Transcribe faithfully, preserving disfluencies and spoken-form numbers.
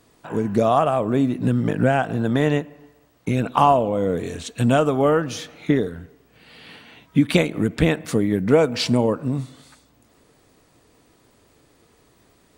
with God. I'll read it in a, right in a minute. In all areas. In other words, here, you can't repent for your drug snorting.